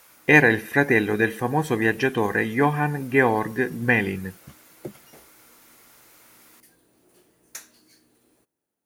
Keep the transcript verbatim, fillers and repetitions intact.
Era il fratello del famoso viaggiatore Johann Georg Gmelin.